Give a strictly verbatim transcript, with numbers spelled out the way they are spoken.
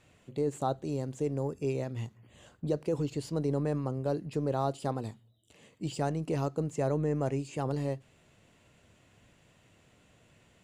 सात A M से नौ A M है, जबकि खुशकिस्मत दिनों में मंगल जुमेरात शामिल है। ईशानी के हाकिम सियारों में मरीज़ शामिल है।